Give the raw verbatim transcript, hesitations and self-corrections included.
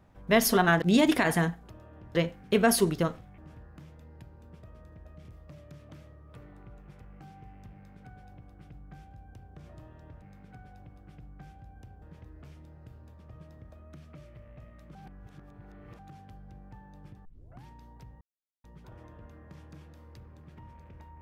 Verso la madre. Via di casa. E va subito.